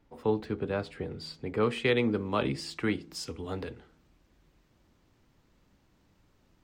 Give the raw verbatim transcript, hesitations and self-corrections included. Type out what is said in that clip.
Full to pedestrians negotiating the muddy streets of London.